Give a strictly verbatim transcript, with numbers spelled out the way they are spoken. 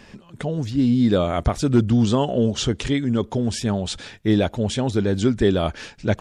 Quand on vieillit, là, à partir de douze ans, on se crée une conscience. Et la conscience de l'adulte est là. La